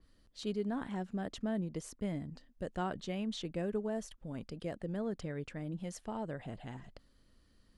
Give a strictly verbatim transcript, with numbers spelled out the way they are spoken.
She did not have much money to spend, but thought James should go to West Point to get the military training his father had had.